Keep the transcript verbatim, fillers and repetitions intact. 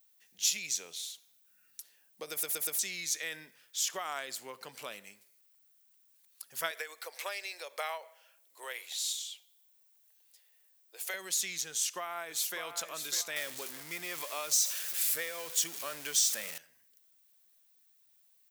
Jesus. But the Pharisees and scribes were complaining. In fact, they were complaining about grace. The Pharisees and scribes failed to understand what many of us fail to understand.